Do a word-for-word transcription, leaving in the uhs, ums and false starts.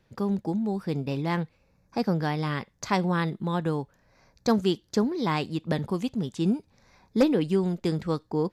công của mô hình Đài Loan, hay còn gọi là Taiwan Model, trong việc chống lại dịch bệnh covid mười chín, lấy nội dung tường thuật của